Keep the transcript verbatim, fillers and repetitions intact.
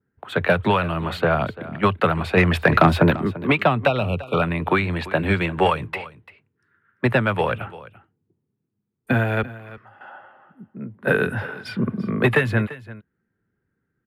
kun sä käyt luennoimassa ja juttelemassa ihmisten kanssa, niin mikä on tällä hetkellä niin kuin ihmisten hyvinvointi? Miten me voidaan? Öö, öö, miten sen